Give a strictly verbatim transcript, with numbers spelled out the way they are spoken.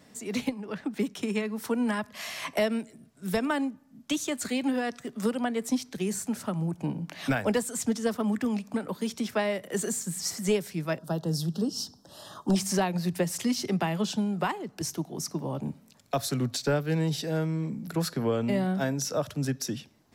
ihr den Weg hierher gefunden habt. Ähm, wenn man dich jetzt reden hört, würde man jetzt nicht Dresden vermuten. Nein. Und das ist, mit dieser Vermutung liegt man auch richtig, weil es ist sehr viel weiter südlich, um nicht zu sagen südwestlich, im Bayerischen Wald bist du groß geworden. Absolut, da bin ich ähm, groß geworden, ja. eins Komma achtundsiebzig.